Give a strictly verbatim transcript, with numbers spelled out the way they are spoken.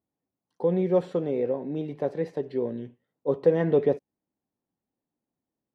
Con il rossonero milita tre stagioni, ottenendo piazzamenti